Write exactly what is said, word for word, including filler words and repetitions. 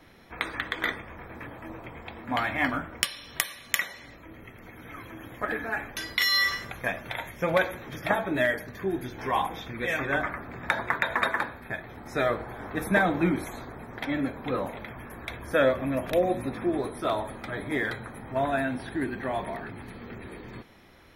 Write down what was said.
my hammer. What is that? Okay. So what just happened there is the tool just dropped. Can you guys yeah. see that? Okay. So it's now loose in the quill. So I'm going to hold the tool itself right here while I unscrew the drawbar.